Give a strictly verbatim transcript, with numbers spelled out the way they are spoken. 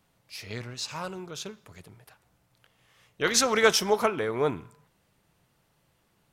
죄를 사하는 것을 보게 됩니다. 여기서 우리가 주목할 내용은